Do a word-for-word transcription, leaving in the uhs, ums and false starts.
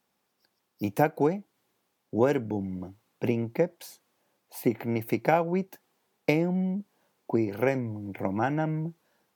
Itaque verbum princeps significavit eum qui rem Romanam